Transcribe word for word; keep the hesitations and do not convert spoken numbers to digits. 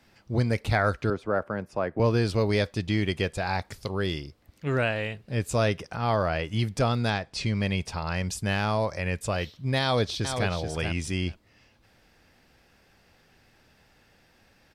when the characters reference like, well, this is what we have to do to get to act three. Right. It's like, all right, you've done that too many times now. And it's like, now it's just kind of lazy. Kinda...